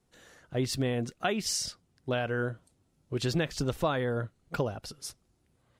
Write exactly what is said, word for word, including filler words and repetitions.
Iceman's ice ladder, which is next to the fire, collapses.